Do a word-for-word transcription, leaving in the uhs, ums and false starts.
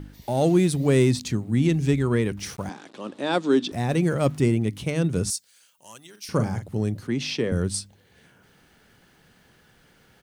Always ways to reinvigorate a track. On average, adding or updating a canvas on your track will increase shares